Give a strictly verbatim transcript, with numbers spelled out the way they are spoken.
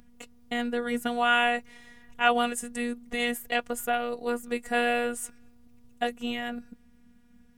And the reason why I wanted to do this episode was because, again,